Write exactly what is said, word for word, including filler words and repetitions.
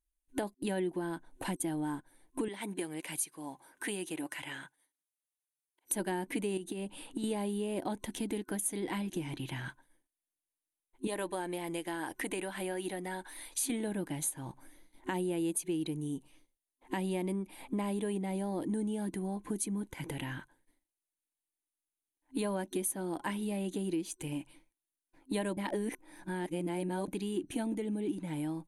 떡 열과 과자와 꿀 한 병을 가지고 그에게로 가라. 저가 그대에게 이 아이의 어떻게 될 것을 알게 하리라. 여로보암의 아내가 그대로 하여 일어나 실로로 가서 아히야의 집에 이르니 아히야는 나이로 인하여 눈이 어두워 보지 못하더라. 여호와께서 아히야에게 이르시되 여로보암아 내 나의 마오들이 병들물 인하여